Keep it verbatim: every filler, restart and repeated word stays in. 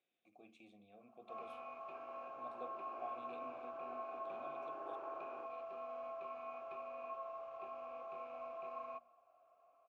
ये कोई चीज़ नहीं है, उनको तो बस मतलब पानी ने होता है ना, मतलब